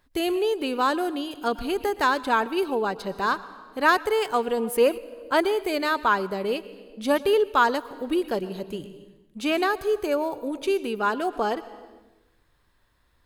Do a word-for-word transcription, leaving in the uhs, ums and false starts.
તેમની દિવાલોની અભેદતા જાળવી હોવા છતાં, રાત્રે ઔરંગઝેબ અને તેના પાયદળે જટિલ પાલખ ઊભી કરી હતી, જેનાથી તેઓ ઊંચી દિવાલો પર